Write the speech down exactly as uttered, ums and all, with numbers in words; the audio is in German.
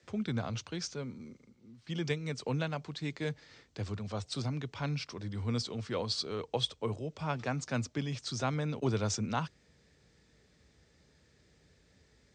Punkt, den du ansprichst. Viele denken jetzt Online-Apotheke, da wird irgendwas zusammengepanscht oder die holen das irgendwie aus äh, Osteuropa ganz, ganz billig zusammen oder das sind nach